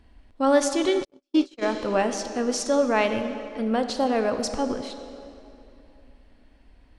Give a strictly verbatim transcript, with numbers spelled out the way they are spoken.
While a student and teacher at the West, I was still writing, and much that I wrote was published.